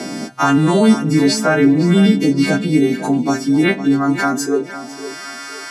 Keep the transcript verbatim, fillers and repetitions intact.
A noi di restare umili e di capire e compatire le mancanze del